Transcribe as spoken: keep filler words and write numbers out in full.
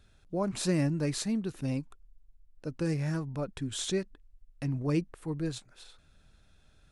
Once in, they seem to think that they have but to sit and wait for business.